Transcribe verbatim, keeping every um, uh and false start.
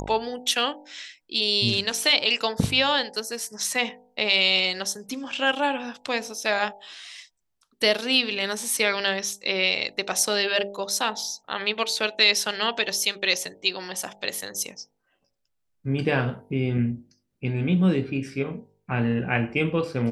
preocupó mucho y no sé, él confió, entonces no sé, eh, nos sentimos re raros después, o sea, terrible. No sé si alguna vez eh, te pasó de ver cosas. A mí por suerte eso no, pero siempre sentí como esas presencias. Mira, em, en el mismo edificio, al, al tiempo se